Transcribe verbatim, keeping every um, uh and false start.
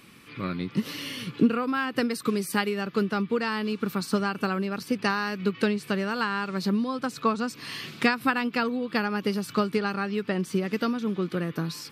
Bona nit. Roma també és comissari d'art contemporani, professor d'art a la universitat, doctor en història de l'art, vaja, moltes coses que faran que algú que ara mateix escolti la ràdio pensi: aquest home és un culturetes.